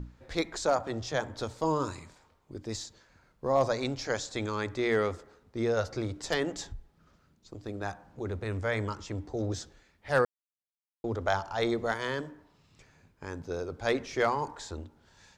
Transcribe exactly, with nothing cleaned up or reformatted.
picks up in chapter five with this rather interesting idea of the earthly tent, something that would have been very much in Paul's heritage, about Abraham and the, the patriarchs, and